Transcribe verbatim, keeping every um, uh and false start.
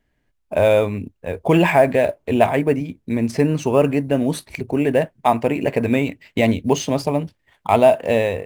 أم، كل حاجه اللعيبه دي من سن صغير جدا وصلت لكل ده عن طريق الاكاديميه. يعني بص مثلا على